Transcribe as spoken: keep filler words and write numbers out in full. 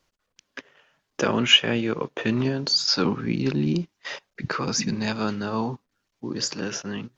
Don't share your opinions so freely, because you never know who is listening.